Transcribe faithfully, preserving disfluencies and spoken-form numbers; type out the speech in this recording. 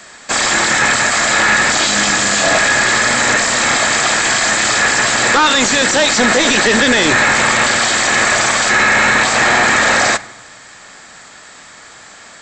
Darling's going to take some beating, isn't he?